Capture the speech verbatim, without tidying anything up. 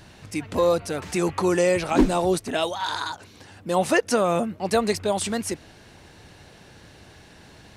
Tes potes, t'es au collège, Ragnaros, t'es là, waouh. Mais en fait, euh, en termes d'expérience humaine, c'est